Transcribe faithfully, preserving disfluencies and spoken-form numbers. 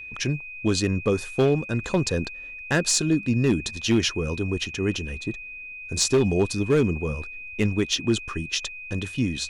was in both form and content absolutely new to the Jewish world in which it originated, and still more to the Roman world in which it was preached and diffused.